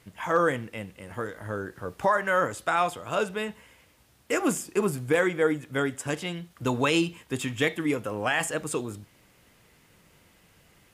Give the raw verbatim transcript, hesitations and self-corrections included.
her and, and, and her, her, her partner, her spouse, her husband. It was it was very, very, very touching. The way the trajectory of the last episode was